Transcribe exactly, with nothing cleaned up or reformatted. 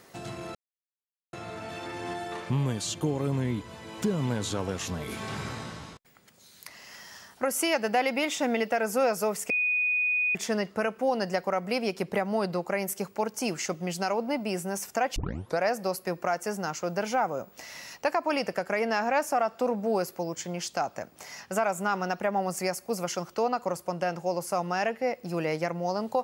Нескорений та незалежний. Росія дедалі більше мілітаризує Азовське море, чинить перепони для кораблів, які прямують до українських портів, щоб міжнародний бізнес втрачав інтерес до співпраці з нашою державою. Така політика країни-агресора турбує Сполучені Штати. Зараз з нами на прямому зв'язку з Вашингтона кореспондент «Голосу Америки» Юлія Ярмоленко.